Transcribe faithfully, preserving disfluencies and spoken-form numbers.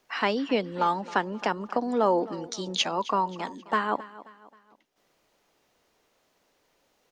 喺元朗粉錦公路唔見咗個銀包